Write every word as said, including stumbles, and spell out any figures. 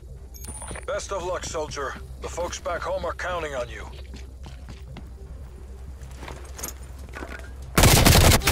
Best of luck, soldier. The folks back home are counting on you.